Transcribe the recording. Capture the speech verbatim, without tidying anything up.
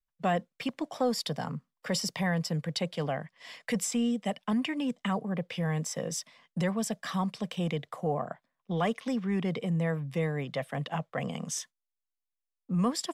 But people close to them, Chris's parents in particular, could see that underneath outward appearances, there was a complicated core, likely rooted in their very different upbringings. Most of